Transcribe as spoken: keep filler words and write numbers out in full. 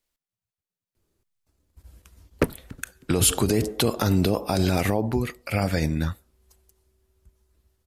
Lo scudetto andò alla Robur Ravenna.